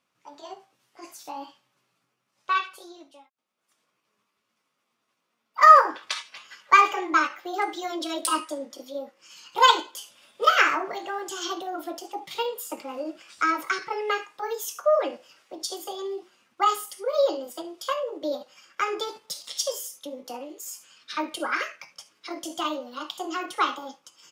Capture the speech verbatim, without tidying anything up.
I guess that's fair. Back to you, Joe. Oh! Welcome back. We hope you enjoyed that interview. Right, now we're going to head over to the principal of Applemac Boys School, which is in West Wales, in Tenby, and it teaches students how to act, how to direct, and how to edit.